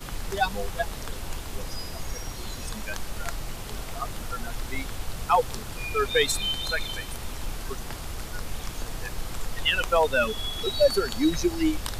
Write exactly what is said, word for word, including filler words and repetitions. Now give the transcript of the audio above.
Yeah, I'm old. Some guys are drafted. Turned out to be outfield, third baseman, second baseman. In the N F L, though, those guys are usually